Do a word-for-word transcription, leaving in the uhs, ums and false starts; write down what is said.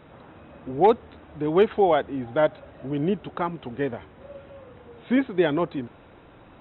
what the way forward is that we need to come together. Since they are not in